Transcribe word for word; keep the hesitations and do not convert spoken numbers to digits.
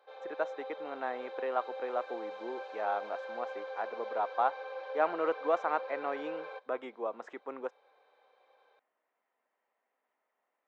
cerita sedikit mengenai perilaku-perilaku wibu. Ya nggak semua sih, ada beberapa yang menurut gue sangat annoying bagi gue, meskipun gue